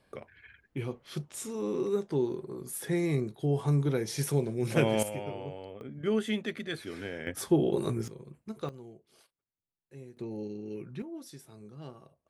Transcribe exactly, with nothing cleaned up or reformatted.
か。いや、普通だとせんえんこう半ぐらいしそうなもんあなんですけど、あ、良心的ですよね。そうなんですよ。なんかあの、えっと、漁師さんが、